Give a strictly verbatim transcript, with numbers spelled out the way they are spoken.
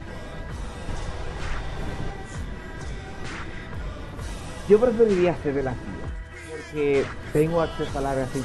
Yo preferiría ser el así, porque tengo acceso a la